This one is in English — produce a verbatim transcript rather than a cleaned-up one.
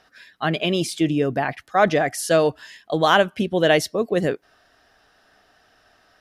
on any studio backed projects. So a lot of people that I spoke with have